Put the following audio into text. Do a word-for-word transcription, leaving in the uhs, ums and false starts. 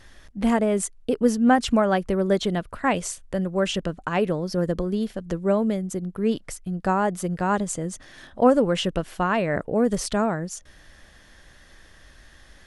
That is, it was much more like the religion of Christ than the worship of idols or the belief of the Romans and Greeks in gods and goddesses, or the worship of fire or the stars.